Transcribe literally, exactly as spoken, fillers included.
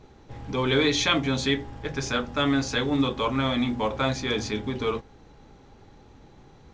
W Championship, este certamen segundo torneo en importancia del circuito